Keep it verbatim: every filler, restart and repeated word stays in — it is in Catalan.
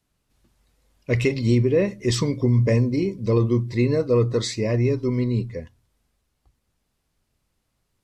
Aquest llibre és un compendi de la doctrina de la Terciària dominica.